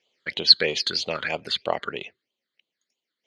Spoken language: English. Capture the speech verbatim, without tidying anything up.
Vector space does not have this property.